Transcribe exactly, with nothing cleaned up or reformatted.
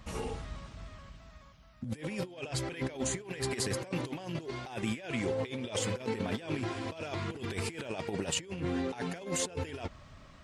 Debido a las precauciones que se están tomando a diario en la ciudad de Miami para proteger a la población a causa de la